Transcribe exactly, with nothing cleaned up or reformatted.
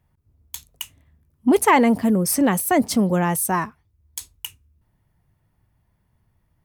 Mutanen Kano suna son cin gurasa.